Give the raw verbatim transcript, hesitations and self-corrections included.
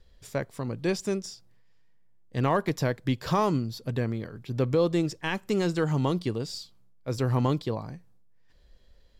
effect from a distance, an architect becomes a demiurge. The buildings acting as their homunculus, as their homunculi,